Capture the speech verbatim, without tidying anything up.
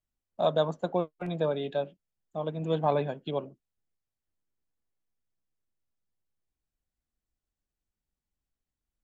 আহ, ব্যবস্থা করে নিতে পারি এটার, তাহলে কিন্তু বেশ ভালোই হয়, কি বলো?